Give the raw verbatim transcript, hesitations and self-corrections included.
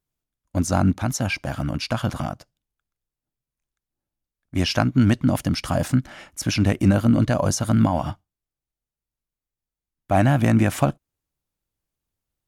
und sahen Panzersperren und Stacheldraht. Wir standen mitten auf dem Streifen zwischen der inneren und der äußeren Mauer. Beinahe wären wir voll